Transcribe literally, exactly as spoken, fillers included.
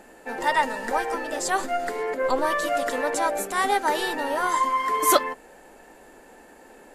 ただの思い込みでしょ。思い切って気持ちを伝えればいいのよ。そ